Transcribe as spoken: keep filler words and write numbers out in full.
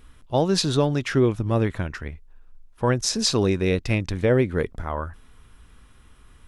All this is only true of the mother country, for in Sicily they attained to very great power.